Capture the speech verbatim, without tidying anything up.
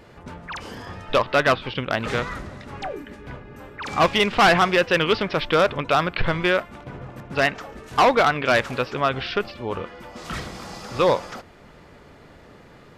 Doch, da gab es bestimmt einige. Auf jeden Fall haben wir jetzt seine Rüstung zerstört und damit können wir sein Auge angreifen, das immer geschützt wurde. So.